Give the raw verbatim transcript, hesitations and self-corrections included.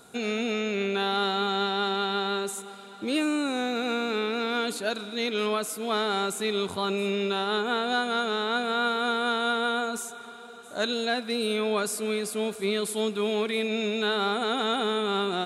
الناس من شر الوسواس الخناس الذي يوسوس في صدور الناس